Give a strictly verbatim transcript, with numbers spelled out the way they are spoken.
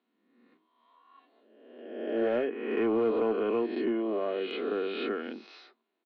Yeah, it was a little too large for assurance.